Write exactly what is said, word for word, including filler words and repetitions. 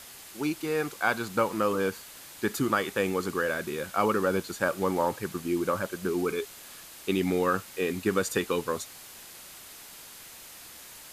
weekends. I just don't know if the two night thing was a great idea. I would have rather just had one long pay per view. We don't have to deal with it anymore, and give us TakeOver on